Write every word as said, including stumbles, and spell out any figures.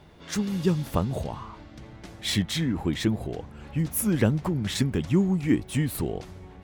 中央繁华，是智慧生活与自然共生的优越居所。